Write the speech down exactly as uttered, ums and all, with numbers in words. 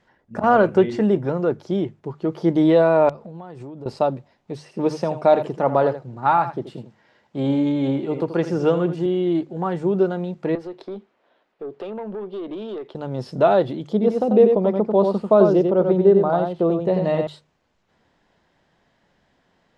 Cara, tô te Maravilha. ligando aqui porque eu queria uma ajuda, sabe? Eu sei que você é um cara que trabalha com marketing e eu tô precisando de uma ajuda na minha empresa aqui. Eu tenho uma hamburgueria aqui na minha cidade e queria saber como é que eu posso fazer para vender mais pela internet.